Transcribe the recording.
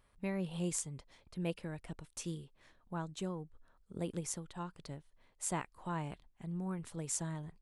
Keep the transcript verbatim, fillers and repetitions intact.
Mary hastened to make her a cup of tea, while Job, lately so talkative, sat quiet and mournfully silent.